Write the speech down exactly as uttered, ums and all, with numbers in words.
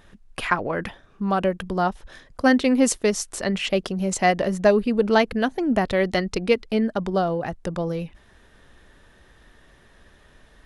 "Coward," muttered Bluff, clenching his fists and shaking his head as though he would like nothing better than to get in a blow at the bully.